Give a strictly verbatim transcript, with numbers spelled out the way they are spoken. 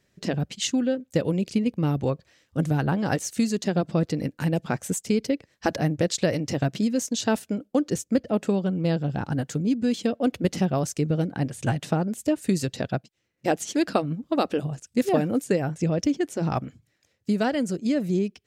Therapieschule der Uniklinik Marburg und war lange als Physiotherapeutin in einer Praxis tätig, hat einen Bachelor in Therapiewissenschaften und ist Mitautorin mehrerer Anatomiebücher und Mitherausgeberin eines Leitfadens der Physiotherapie. Herzlich willkommen, Frau Wappelhorst. Wir freuen ja. uns sehr, Sie heute hier zu haben. Wie war denn so Ihr Weg